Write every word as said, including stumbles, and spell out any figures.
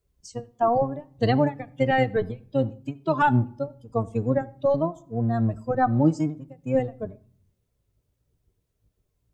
esta obra. Tenemos una cartera de proyectos en distintos ámbitos que configuran todos una mejora muy significativa de la economía.